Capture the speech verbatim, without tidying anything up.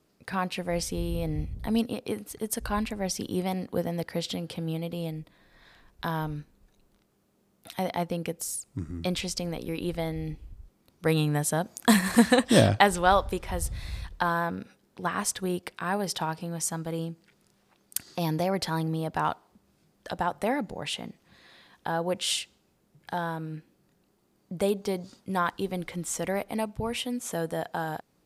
controversy, and I mean it, it's it's a controversy even within the Christian community, and um, I, I think it's mm-hmm. interesting that you're even bringing this up yeah. as well, because um, last week I was talking with somebody, and they were telling me about about their abortion, uh, which um, they did not even consider it an abortion. So the uh,